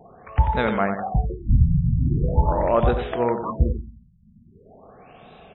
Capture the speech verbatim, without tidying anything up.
Never mind. Oh, that's so